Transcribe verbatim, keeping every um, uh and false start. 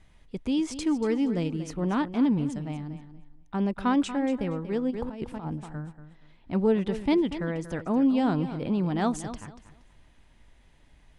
Yet these two worthy ladies were not enemies of Anne. On the contrary, they were really quite fond of her, and would have defended her as their own young had anyone else attacked her.